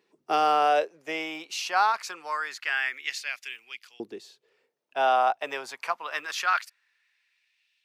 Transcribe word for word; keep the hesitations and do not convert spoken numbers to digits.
Uh, the Sharks and Warriors game yesterday afternoon, we called this. Uh, and there was a couple of, and the Sharks